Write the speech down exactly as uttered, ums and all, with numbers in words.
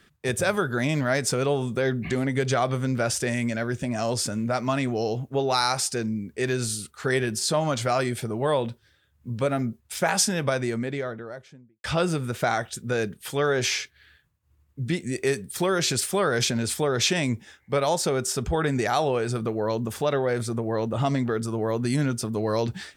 it's evergreen, right? So it'll, they're doing a good job of investing and everything else. And that money will, will last. And it has created so much value for the world. But I'm fascinated by the Omidyar direction because of the fact that Flourish, be, it Flourish is Flourish and is flourishing, but also it's supporting the Alloys of the world, the Flutterwaves of the world, the Hummingbirds of the world, the Units of the world.